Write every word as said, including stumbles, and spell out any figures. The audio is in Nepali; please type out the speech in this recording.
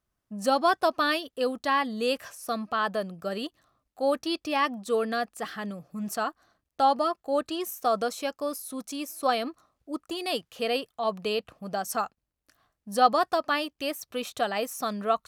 जब तपाईँ एउटा लेख सम्पादन गरी कोटी ट्याग जोड्न चाहनुहुन्छ, तब कोटी सदस्यको सूची स्वयं उत्तिनै खेरै अपडेट हुँदछ जब तपाईँ त्यस पृष्ठलाई संरक्षण